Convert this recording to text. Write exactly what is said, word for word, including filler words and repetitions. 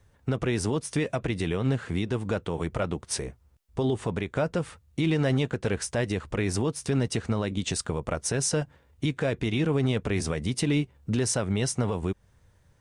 на производстве определенных видов готовой продукции, полуфабрикатов или на некоторых стадиях производственно-технологического процесса и кооперирование производителей для совместного выпуска.